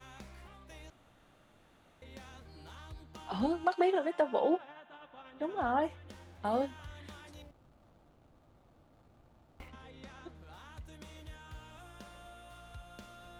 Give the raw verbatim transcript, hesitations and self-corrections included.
Ừ, mắt biết là Victor Vũ. Đúng rồi. Ừ.